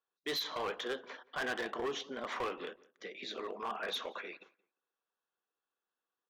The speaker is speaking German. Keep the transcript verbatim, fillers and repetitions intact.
Bis heute einer der größten Erfolge der Iserlohner Eishockey.